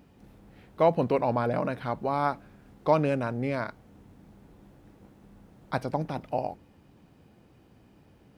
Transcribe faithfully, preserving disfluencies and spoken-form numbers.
ก็ผลตรวจออกมาแล้วนะครับว่าก้อนเนื้อนั้นเนี่ยอาจจะต้องตัดออก